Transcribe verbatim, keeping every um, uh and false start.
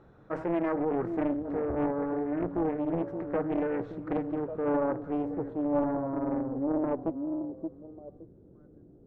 Asemenea, goluri sunt uh, lucruri inexplicabile și cred eu că ar trebui să fim uh, mult mai atât